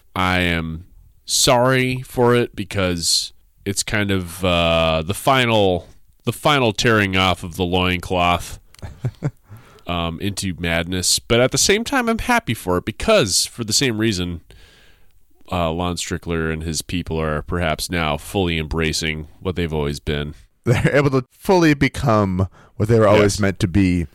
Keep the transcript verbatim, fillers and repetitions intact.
I am sorry for it because it's kind of uh, the final the final tearing off of the loincloth um, into madness. But at the same time, I'm happy for it because, for the same reason, uh, Lon Strickler and his people are perhaps now fully embracing what they've always been. They're able to fully become what they were always yes. meant to be.